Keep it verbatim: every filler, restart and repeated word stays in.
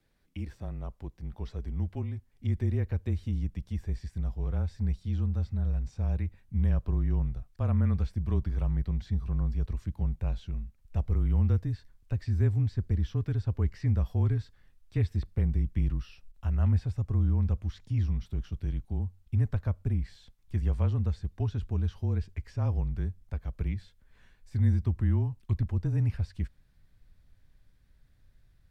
Ήρθαν από την Κωνσταντινούπολη, η εταιρεία κατέχει ηγετική θέση στην αγορά, συνεχίζοντας να λανσάρει νέα προϊόντα, παραμένοντας στην πρώτη γραμμή των σύγχρονων διατροφικών τάσεων. Τα προϊόντα της ταξιδεύουν σε περισσότερες από εξήντα χώρες και στις πέντε υπήρους. Ανάμεσα στα προϊόντα που σκίζουν στο εξωτερικό είναι τα Caprice, και διαβάζοντας σε πόσες πολλές χώρες εξάγονται τα Caprice, συνειδητοποιώ ότι ποτέ δεν είχα σκεφτεί